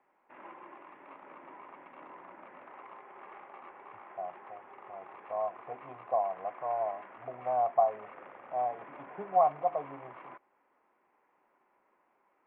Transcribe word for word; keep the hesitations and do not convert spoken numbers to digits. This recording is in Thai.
ครับก็เช็คอินก่อนแล้วก็มุ่งหน้าไปอ่าอีกครึ่งวันก็ไปยูนิ